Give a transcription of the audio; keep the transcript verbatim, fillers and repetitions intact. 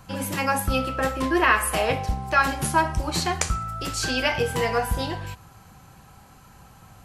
esse negocinho aqui pra pendurar, certo? Então a gente só puxa e tira esse negocinho.